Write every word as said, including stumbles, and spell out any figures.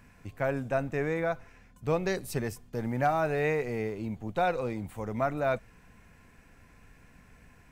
fiscal Dante Vega, donde se les terminaba de eh, imputar o de informar la